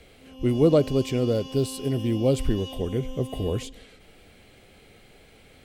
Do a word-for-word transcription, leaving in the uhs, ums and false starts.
We would like to let you know that this interview was pre-recorded, of course.